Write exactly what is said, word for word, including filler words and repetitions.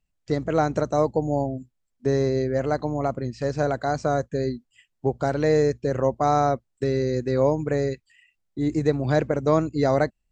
Siempre la han tratado como de verla como la princesa de la casa, este, buscarle este, ropa de, de hombre y, y de mujer, perdón, y ahora